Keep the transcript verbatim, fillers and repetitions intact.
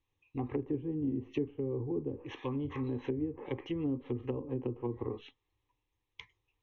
На протяжении истекшего года Исполнительный совет активно обсуждал этот вопрос.